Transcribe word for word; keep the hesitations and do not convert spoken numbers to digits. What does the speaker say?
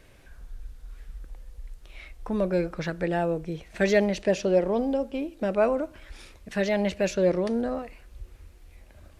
Como que cosa pelaba aquí? Facían espeso de rondo aquí, me apauro, facían espeso de rondo.